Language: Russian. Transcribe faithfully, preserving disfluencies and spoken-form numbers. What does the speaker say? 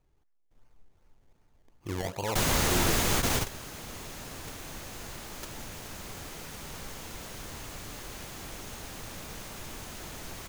И вопрос.